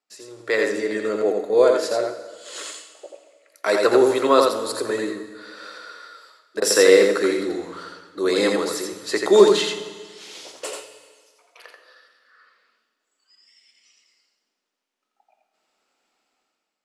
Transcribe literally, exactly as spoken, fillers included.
assim, um pezinho ali no emocore, sabe? Aí tava ouvindo umas músicas meio dessa época aí do, do emo, assim. Você curte?